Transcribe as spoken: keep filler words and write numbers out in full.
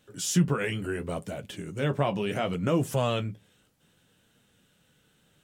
super angry about that too. They're probably having no fun.